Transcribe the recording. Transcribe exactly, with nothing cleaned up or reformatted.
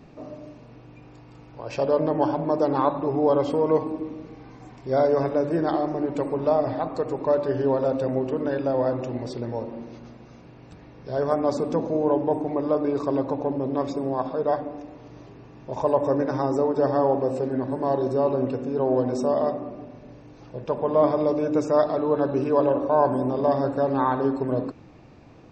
وأشهد أن محمدا عبده ورسوله يا أيها الذين آمنوا اتقوا الله حق تقاته ولا تموتن إلا وأنتم مسلمون يا أيها الناس اتقوا ربكم الذي خلقكم من نفس واحدة وخلق منها زوجها وبث منهما رجالا كثيرا ونساء واتقوا الله الذي تساءلون به والأرحام إن الله كان عليكم رقيبا